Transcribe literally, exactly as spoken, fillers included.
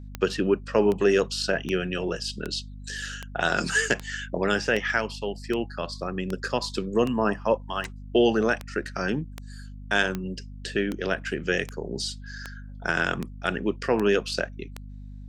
but it would probably upset you and your listeners. Um, and when I say household fuel cost, I mean the cost to run my hot my all electric home and two electric vehicles, um, and it would probably upset you.